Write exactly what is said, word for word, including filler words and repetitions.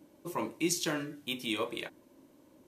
from eastern Ethiopia.